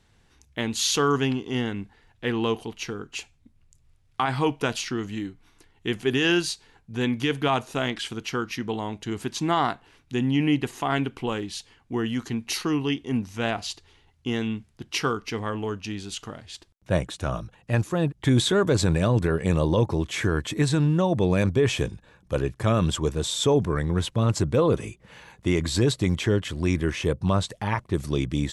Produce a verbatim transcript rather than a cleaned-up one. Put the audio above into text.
and serving in a local church. I hope that's true of you. If it is, then give God thanks for the church you belong to. If it's not, then you need to find a place where you can truly invest in the church of our Lord Jesus Christ. Thanks, Tom. And friend, to serve as an elder in a local church is a noble ambition, but it comes with a sobering responsibility. The existing church leadership must actively be